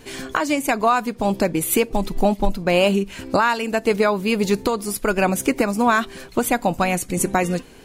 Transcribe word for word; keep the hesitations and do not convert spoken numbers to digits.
agência gov ponto e b c ponto com ponto b r. Lá, além da T V ao vivo e de todos os programas que temos no ar, você acompanha as principais notícias